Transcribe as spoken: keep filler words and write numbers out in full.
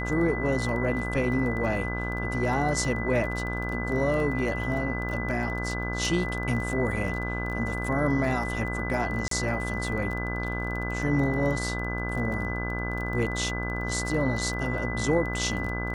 Druitt was already fading away, but the eyes had wept. The glow yet hung about cheek and forehead, and the firm mouth had forgotten itself into a tremulous form, which the stillness of absorption